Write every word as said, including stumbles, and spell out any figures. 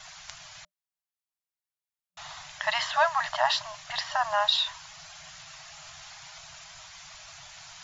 Рисуй мультяшный персонаж.